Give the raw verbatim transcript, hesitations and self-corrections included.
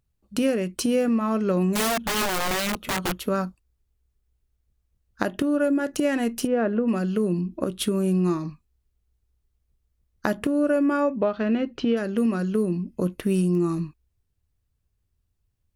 diere tye ma olunge rangi macwak ocwak. Ature ma tyene tye alum alum ocung i ngom. Ature ma obokene tye alum alum otwi i ngom.